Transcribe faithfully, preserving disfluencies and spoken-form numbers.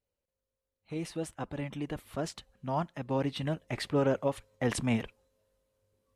Hayes was apparently the first non-Aboriginal explorer of Ellesmere.